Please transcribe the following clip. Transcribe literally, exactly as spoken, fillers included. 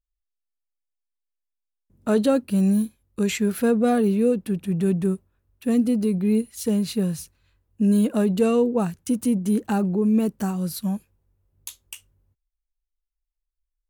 ọjọ́ kìíní oṣù february yóò tutù dòdò twenty degree celsius ní ọjọ́ ó wà títí di aago mẹ́ta ọ̀sán.